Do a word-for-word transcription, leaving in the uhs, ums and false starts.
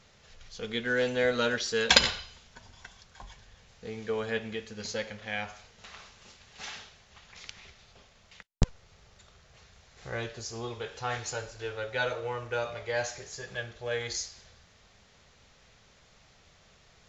So get her in there, let her sit. Then you can go ahead and get to the second half. Alright, this is a little bit time sensitive. I've got it warmed up, my gasket's sitting in place.